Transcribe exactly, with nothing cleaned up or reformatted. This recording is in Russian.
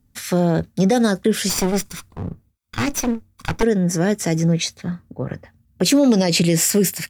в недавно открывшуюся выставку Атем, которая называется «Одиночество города». Почему мы начали с выставки?